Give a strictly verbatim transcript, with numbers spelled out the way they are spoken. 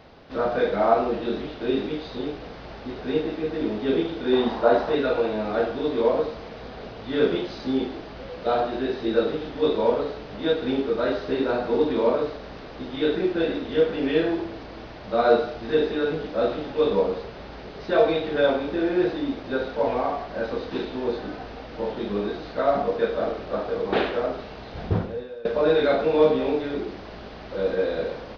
trafegaram nos dias vinte e três, vinte e cinco e trinta e trinta e um. Dia vinte e três, das seis da manhã às doze horas. Dia vinte e cinco, das dezesseis às vinte e duas horas. Dia trinta, das seis às doze horas. E dia, trinta, dia primeiro, das dezesseis às vinte, às vinte e duas horas. Se alguém tiver algum interesse e quiser se formar, essas pessoas que possuíram desses carros, proprietários que trafegam nos carros, é, podem ligar para o nove um um que é,